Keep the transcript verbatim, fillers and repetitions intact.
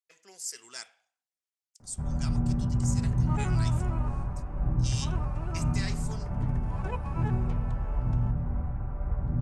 ejemplo, un celular. Supongamos que tú te quisieras comprar un iPhone y este iPhone